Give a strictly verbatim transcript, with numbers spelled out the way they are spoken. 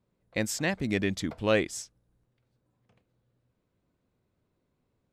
and snapping it into place.